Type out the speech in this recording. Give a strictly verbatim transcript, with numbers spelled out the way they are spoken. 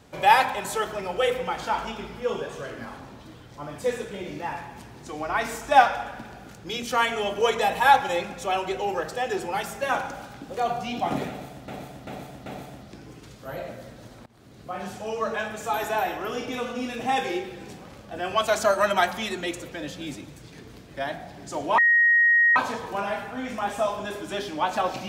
Back and circling away from my shot. He can feel this right now. I'm anticipating that. So when I step, me trying to avoid that happening so I don't get overextended is when I step, look how deep I get. Right? If I just overemphasize that, I really get them lean and heavy, and then once I start running my feet, it makes the finish easy. Okay? So watch, watch it when I freeze myself in this position. Watch how deep